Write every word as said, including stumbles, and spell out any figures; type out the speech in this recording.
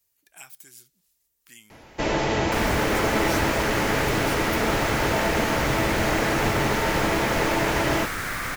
after being